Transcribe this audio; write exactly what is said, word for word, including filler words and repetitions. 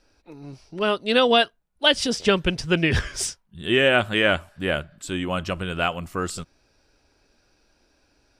Well, you know what? Let's just jump into the news. Yeah, yeah, yeah. So you want to jump into that one first?